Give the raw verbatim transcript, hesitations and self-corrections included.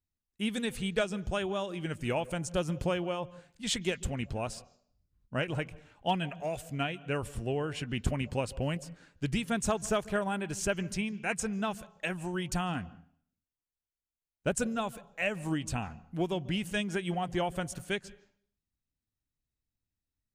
Even if he doesn't play well, even if the offense doesn't play well, you should get twenty plus, right? Like on an off night, their floor should be twenty plus points. The defense held South Carolina to seventeen. That's enough every time. That's enough every time. Will there be things that you want the offense to fix?